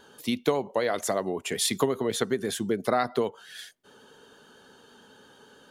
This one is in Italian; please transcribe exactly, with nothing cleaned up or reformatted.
Tito poi alza la voce, siccome come sapete è subentrato